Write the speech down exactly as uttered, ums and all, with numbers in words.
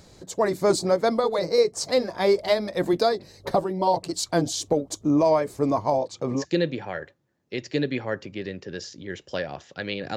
twenty-first of November, we're here ten a m every day, covering markets and sport live from the heart of... It's going to be hard. It's going to be hard to get into this year's playoff. I mean,